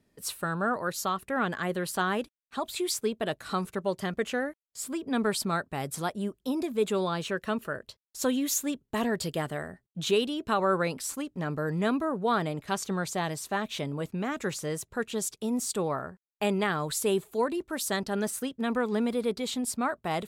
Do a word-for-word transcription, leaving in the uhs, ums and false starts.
It's firmer or softer on either side, helps you sleep at a comfortable temperature. Sleep Number smart beds let you individualize your comfort, so you sleep better together. J D Power ranks Sleep Number number one in customer satisfaction with mattresses purchased in-store. And now, save forty percent on the Sleep Number limited edition smart bed